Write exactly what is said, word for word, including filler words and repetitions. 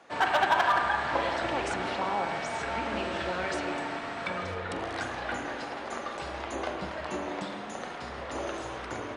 I'd like some flowers. We don't need flowers here.